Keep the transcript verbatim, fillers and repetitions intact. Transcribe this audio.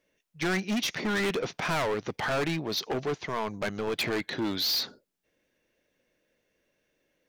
During each period of power, the party was overthrown by military coups.